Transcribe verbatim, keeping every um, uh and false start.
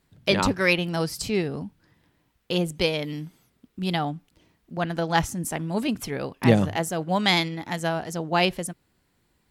integrating yeah. those two has been, you know, one of the lessons I'm moving through as, yeah. as a woman, as a as a wife, as a